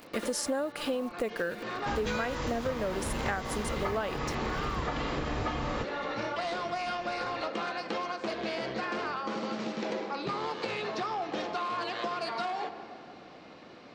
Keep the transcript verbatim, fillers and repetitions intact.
If the snow came thicker, they might never notice the absence of the light.